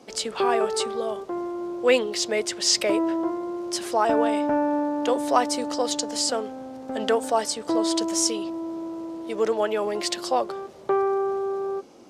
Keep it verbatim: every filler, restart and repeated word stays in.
Too high or too low. Wings made to escape, to fly away. Don't fly too close to the sun, and don't fly too close to the sea. You wouldn't want your wings to clog.